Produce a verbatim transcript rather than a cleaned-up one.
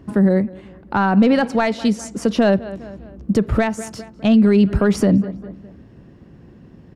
for her. Uh, maybe that's why she's such a depressed, angry person.